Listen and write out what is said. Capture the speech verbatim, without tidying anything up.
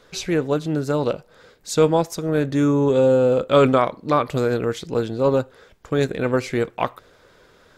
anniversary of Legend of Zelda. So I'm also going to do, uh, oh, not, not twentieth anniversary of Legend of Zelda, twentieth anniversary of Ocarina.